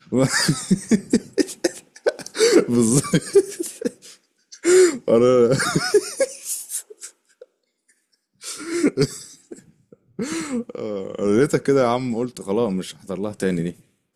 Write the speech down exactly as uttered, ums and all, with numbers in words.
بالظبط. انا آه، انا لقيتك كده يا عم، قلت خلاص مش هحضر لها تاني دي.